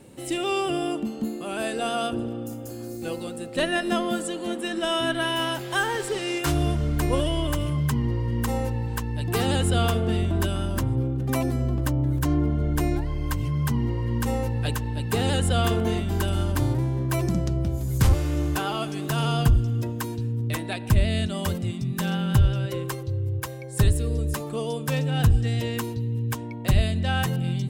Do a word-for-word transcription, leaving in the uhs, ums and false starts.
You, my love, no going to tell her no one's going to Laura. I see you, oh, I guess I'm in love. I, I guess I'm in love. I'm in love, and I cannot deny it. Says you want to come back and I